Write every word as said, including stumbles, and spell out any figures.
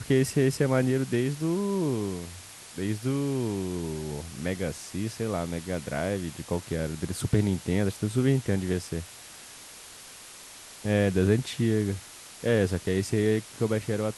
Porque esse, esse é maneiro desde o... Desde o Mega C, sei lá, Mega Drive, de qual que era, dele Super Nintendo, acho que do Super Nintendo devia ser. É, das antigas. É, só que esse aí que eu baixei era o